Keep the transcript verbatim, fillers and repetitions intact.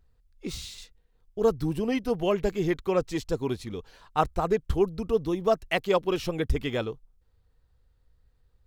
ইশ্! ওরা দুজনেই তো বলটাকে হেড করার চেষ্টা করেছিল আর তাদের ঠোঁট দুটো দৈবাৎ একে অপরের সঙ্গে ঠেকে গেল।